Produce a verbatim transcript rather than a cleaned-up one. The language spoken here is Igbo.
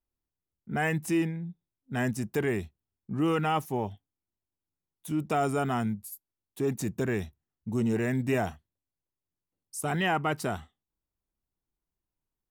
nineteen ninety-three ruo n'afọ two thousand twenty-three gụnyere ndị a: Sani Abacha